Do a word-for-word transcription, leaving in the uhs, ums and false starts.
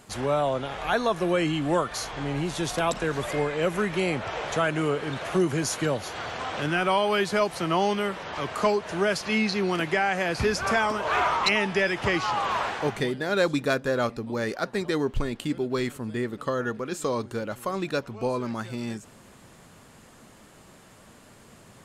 as well. And I love the way he works. I mean, he's just out there before every game trying to improve his skills. And that always helps an owner, a coach rest easy when a guy has his talent and dedication. Okay, now that we got that out the way, I think they were playing keep away from David Carter, but it's all good. I finally got the ball in my hands.